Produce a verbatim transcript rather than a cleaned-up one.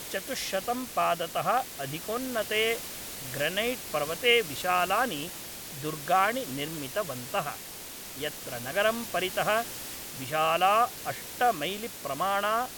चतुश्शतं पादतः अधिकोन्नते ग्रनैट् पर्वते विशालानि दुर्गाणि निर्मितवन्तः, यत्र नगरं परितः विशाला अष्टमैलिप्रमाणा